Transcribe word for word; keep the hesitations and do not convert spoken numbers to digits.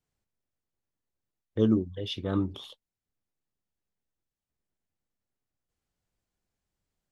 حلو، ماشي، كمل.